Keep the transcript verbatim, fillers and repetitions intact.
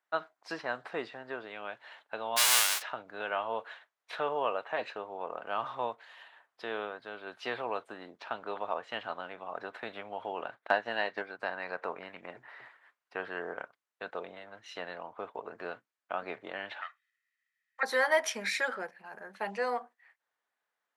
他之前退圈就是因为他跟汪峰唱歌，然后车祸了，太车祸了，然后就就是接受了自己唱歌不好，现场能力不好，就退居幕后了。他现在就是在那个抖音里面，就是就抖音写那种会火的歌，然后给别人唱。我觉得那挺适合他的，反正